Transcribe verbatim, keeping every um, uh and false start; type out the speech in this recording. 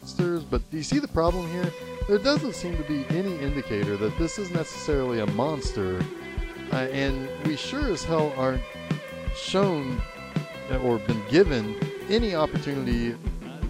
monsters, but do you see the problem here? There doesn't seem to be any indicator that this is necessarily a monster, uh, and we sure as hell aren't shown or been given any opportunity